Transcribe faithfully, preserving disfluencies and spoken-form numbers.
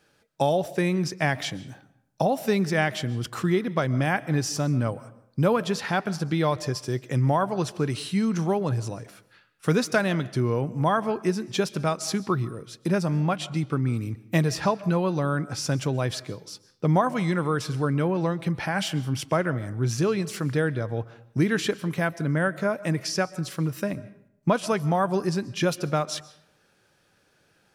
All Things Action. All Things Action was created by Matt and his son Noah. Noah just happens to be autistic, and Marvel has played a huge role in his life. For this dynamic duo, Marvel isn't just about superheroes. It has a much deeper meaning and has helped Noah learn essential life skills. The Marvel Universe is where Noah learned compassion from Spider-Man, resilience from Daredevil, leadership from Captain America, and acceptance from The Thing. Much like Marvel isn't just about